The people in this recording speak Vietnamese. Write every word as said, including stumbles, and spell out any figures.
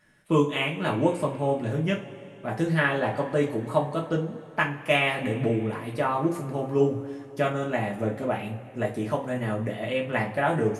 Phương án là work from home là thứ nhất, và thứ hai là công ty cũng không có tính tăng ca để bù lại cho work from home luôn. Cho nên là về cơ bản là chị không thể nào để em làm cái đó được.